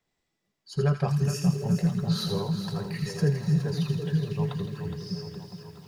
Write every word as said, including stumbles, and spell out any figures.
Cela participe en quelque sorte à cristalliser la structure de l'entreprise.